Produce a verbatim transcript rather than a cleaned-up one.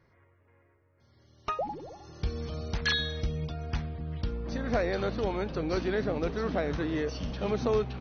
汽车产业呢，是我们整个吉林省的支柱产业之一。那么受